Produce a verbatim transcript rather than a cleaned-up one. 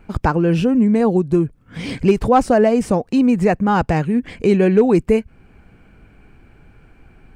par le jeu numéro deux. Les trois soleils sont immédiatement apparus et le lot était